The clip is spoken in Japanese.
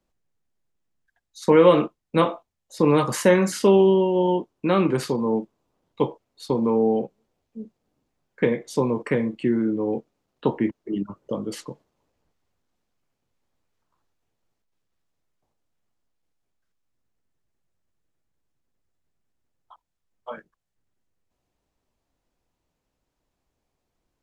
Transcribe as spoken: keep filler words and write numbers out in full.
それは、な、そのなんか戦争、なんでその、と、その、け、その研究のトピックになったんですか？はい。